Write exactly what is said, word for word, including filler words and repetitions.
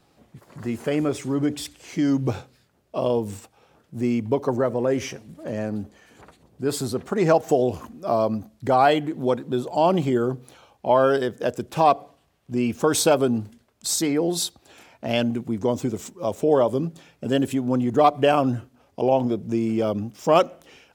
the famous Rubik's Cube of the book of Revelation. And this is a pretty helpful um, guide. What is on here are, at the top, the first seven seals, and we've gone through the uh, four of them. And then if you, when you drop down along the, the um, front,